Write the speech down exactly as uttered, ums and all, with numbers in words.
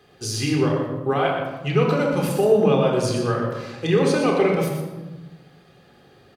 zero, right? You're not going to perform well at a zero. And you're also not going to perform